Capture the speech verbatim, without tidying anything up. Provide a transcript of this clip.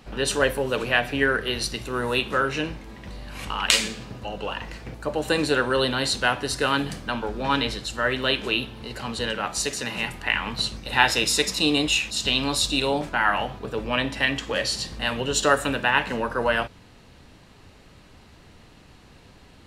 This rifle that we have here is the three oh eight version uh, in all black. A couple things that are really nice about this gun. Number one is it's very lightweight. It comes in at about six and a half pounds. It has a sixteen inch stainless steel barrel with a one in ten twist. And we'll just start from the back and work our way up.